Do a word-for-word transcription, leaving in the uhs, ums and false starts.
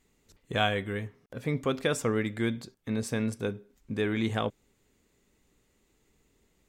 Yeah, I agree. I think podcasts are really good in the sense that they really help